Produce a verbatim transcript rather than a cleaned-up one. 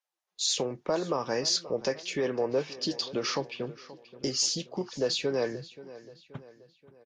Son palmarès compte actuellement neuf titres de champion et six coupes nationales.